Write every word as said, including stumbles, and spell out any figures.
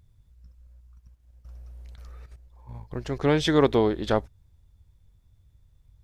어, 그럼 좀 그런 식으로도 이제